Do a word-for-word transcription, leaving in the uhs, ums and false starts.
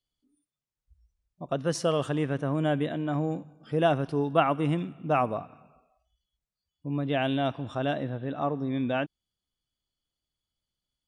وقد فسر الخليفة هنا بأنه خلافة بعضهم بعضا، ثم جعلناكم خلائف في الأرض من بعد